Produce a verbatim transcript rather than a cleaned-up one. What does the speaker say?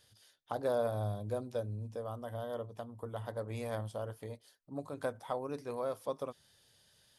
حاجة جامدة إن أنت يبقى عندك عجلة بتعمل كل حاجة بيها، مش عارف إيه. ممكن كانت اتحولت لهواية في فترة